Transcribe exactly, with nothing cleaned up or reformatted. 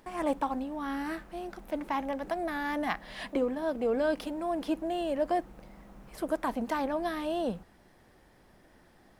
ได้อะไรตอนนี้วะแม่งก็เป็นแฟนกันมาตั้งนานอ่ะเดี๋ยวเลิกเดี๋ยวเลิกคิดนู่นคิดนี่แล้วก็ที่สุดก็ตัดสินใจแล้วไง